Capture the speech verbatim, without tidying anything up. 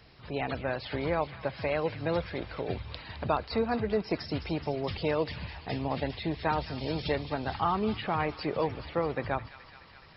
The anniversary of the failed military coup. About two hundred sixty people were killed and more than two thousand injured when the army tried to overthrow the government.